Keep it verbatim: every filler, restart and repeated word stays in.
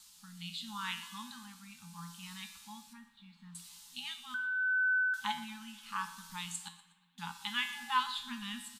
for nationwide home delivery of organic cold-pressed juices and at nearly half the price of the shop. And I can vouch for this